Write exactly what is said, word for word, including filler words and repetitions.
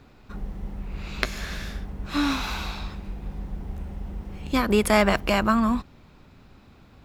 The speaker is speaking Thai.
อยากดีใจแบบแกบ้างเนาะ